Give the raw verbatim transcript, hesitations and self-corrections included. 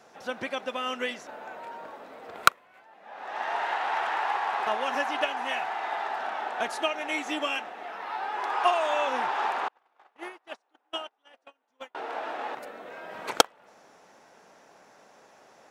And pick up the boundaries. Now what has he done here? It's not an easy one. Oh! He just could not latch onto it.